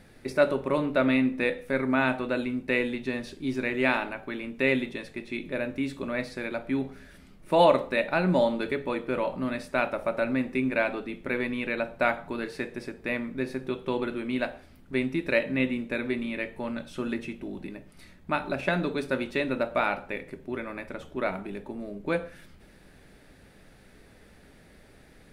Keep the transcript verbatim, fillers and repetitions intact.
è stato prontamente fermato dall'intelligence israeliana, quell'intelligence che ci garantiscono essere la più forte al mondo e che poi però non è stata fatalmente in grado di prevenire l'attacco del sette ottobre duemilaventitré né di intervenire con sollecitudine. Ma lasciando questa vicenda da parte, che pure non è trascurabile comunque,